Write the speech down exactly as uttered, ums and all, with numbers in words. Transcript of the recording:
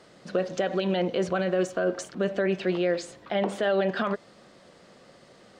With Deb Lehman is one of those folks with thirty-three years. And so in conversation